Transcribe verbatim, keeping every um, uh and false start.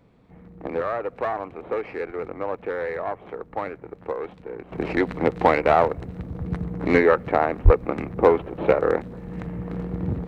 And there are the problems associated with a military officer appointed to the post, as, as you have pointed out, New York Times, Lippman, Post, et cetera.